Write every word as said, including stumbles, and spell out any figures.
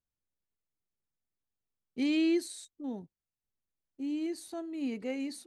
Isso, isso, amiga, é isso